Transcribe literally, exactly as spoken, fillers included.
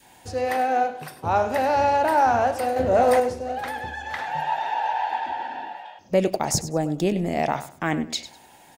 በሉቃስ ወንጌል ምዕራፍ አንድ